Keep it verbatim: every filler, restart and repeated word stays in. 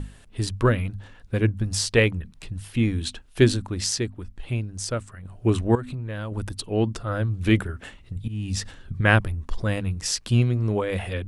His brain, that had been stagnant, confused, physically sick with pain and suffering, was working now with its old-time vigor and ease, mapping, planning, scheming the way ahead,